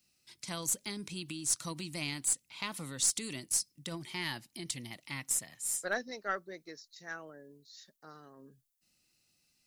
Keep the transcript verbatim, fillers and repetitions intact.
tells M P B's Kobe Vance half of her students don't have internet access. But I think our biggest challenge um,